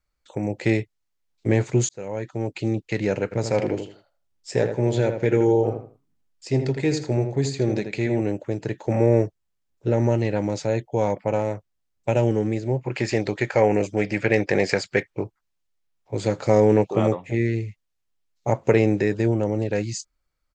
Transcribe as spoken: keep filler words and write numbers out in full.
como que me frustraba y como que ni quería repasarlos, sea como sea, pero siento que es como cuestión de que uno encuentre como la manera más adecuada para, para uno mismo, porque siento que cada uno es muy diferente en ese aspecto. O sea, cada uno como Claro. que aprende de una manera distinta.